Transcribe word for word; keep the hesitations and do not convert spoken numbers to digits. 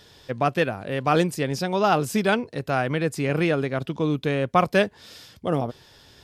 batera. E, Valentzian izango da, Alziran, eta hemeretzi herrialdek hartuko dute parte. Bueno,